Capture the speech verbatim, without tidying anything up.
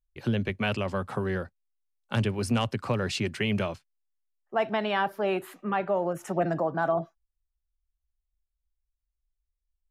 Olympic medal of her career, and it was not the colour she had dreamed of. Like many athletes, my goal was to win the gold medal.